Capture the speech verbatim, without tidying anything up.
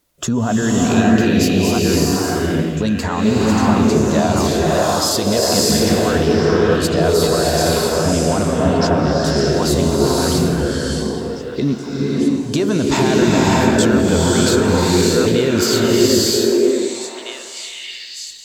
two hundred eighty cases. Linn County with twenty-two deaths. A significant majority of those deaths were at only one of them attributed to a single person. In, given the pattern that we've observed of recent, it is